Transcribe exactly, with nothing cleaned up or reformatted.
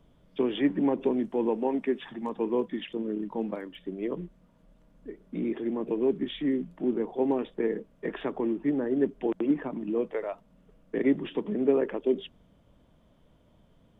το ζήτημα των υποδομών και της χρηματοδότησης των ελληνικών πανεπιστημίων. Η χρηματοδότηση που δεχόμαστε εξακολουθεί να είναι πολύ χαμηλότερα, περίπου στο πενήντα τοις εκατό της